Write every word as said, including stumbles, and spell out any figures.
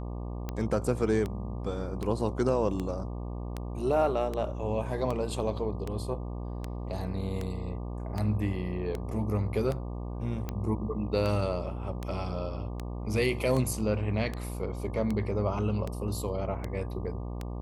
انت هتسافر ايه؟ بدراسة وكده ولا؟ لا لا لا، هو حاجة ملهاش علاقة بالدراسة يعني. عندي بروجرام كده. مم. البروجرام ده هبقى زي كونسلر هناك في في كامب كده، بعلم الأطفال الصغيرة حاجات وكده.